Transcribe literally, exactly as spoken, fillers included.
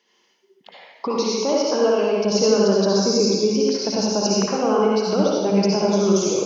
Consisteix en la realització dels exercicis físics que s'especifiquen a l'annex dos d'aquesta resolució.